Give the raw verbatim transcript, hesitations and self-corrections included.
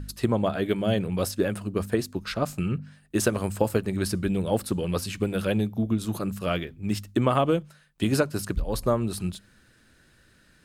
Das Thema mal allgemein und was wir einfach über Facebook schaffen, ist einfach im Vorfeld eine gewisse Bindung aufzubauen, was ich über eine reine Google-Suchanfrage nicht immer habe. Wie gesagt, es gibt Ausnahmen, das sind